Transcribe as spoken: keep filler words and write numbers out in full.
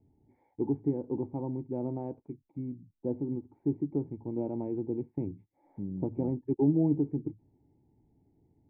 Eu gostei, eu gostava muito dela na época que dessas músicas que você citou, assim, quando eu era mais adolescente. Só que ela Hum. entregou muito, assim, porque